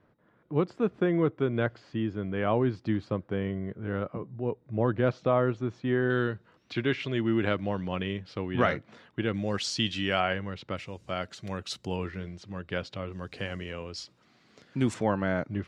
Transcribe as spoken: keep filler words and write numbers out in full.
What's the thing with the next season? They always do something. There are uh, what, more guest stars this year. Traditionally, we would have more money, so we'd, right. have, we'd have more C G I, more special effects, more explosions, more guest stars, more cameos. New format. New,